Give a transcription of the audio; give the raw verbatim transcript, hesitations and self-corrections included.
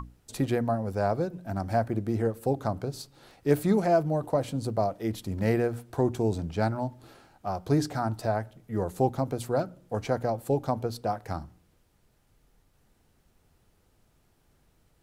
T J Martin with Avid, and I'm happy to be here at Full Compass. If you have more questions about H D Native, Pro Tools in general, uh, please contact your Full Compass rep or check out full compass dot com.